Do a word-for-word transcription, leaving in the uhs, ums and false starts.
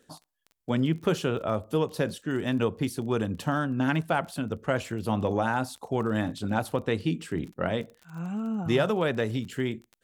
when you push a, a Phillips head screw into a piece of wood and turn, ninety-five percent of the pressure is on the last quarter inch, and that's what they heat treat, right? Oh. The other way they heat treat